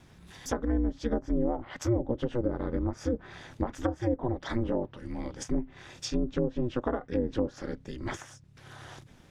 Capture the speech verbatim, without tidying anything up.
昨年のしちがつには初のご著書であられます松田聖子の誕生というものですね、新潮新書から、えー、上梓されています。